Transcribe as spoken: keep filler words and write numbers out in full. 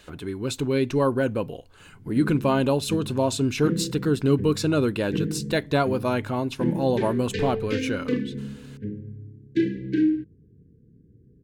to be whisked away to our Redbubble, where you can find all sorts of awesome shirts, stickers, notebooks, and other gadgets decked out with icons from all of our most popular shows.